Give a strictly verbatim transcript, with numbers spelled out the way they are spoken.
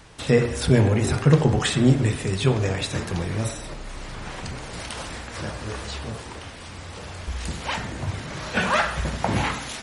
末森桜子牧師にメッセージをお願いしたいと思います。